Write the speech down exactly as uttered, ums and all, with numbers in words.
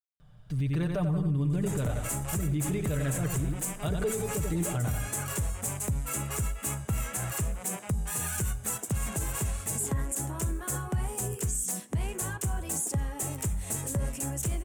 विक्रेता म्हणून नोंदणी करा आणि विक्री करण्यासाठी अर्कयुक्त तेल आणा.